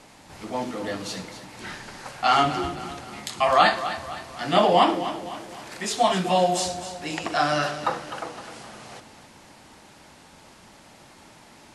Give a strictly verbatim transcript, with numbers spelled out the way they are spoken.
It won't go down the sink. Um, all right, another one. This one involves the uh,